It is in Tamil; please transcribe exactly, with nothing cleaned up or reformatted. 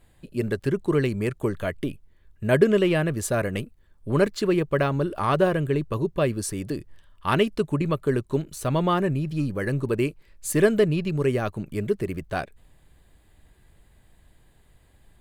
என்ற திருக்குறளை மேற்கோள் காட்டி, நடுநிலையான விசாரணை, உணர்ச்சிவயப்படாமல் ஆதாரங்களை பகுப்பாய்வு செய்து, அனைத்து குடிமக்களுக்கும் சமமான நீதியை வழங்குவதே சிறந்த நீதிமுறையாகும் என்று தெரிவித்தார்.